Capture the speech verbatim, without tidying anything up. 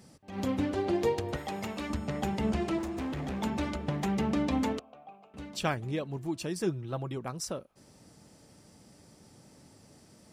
Trải nghiệm một vụ cháy rừng là một điều đáng sợ.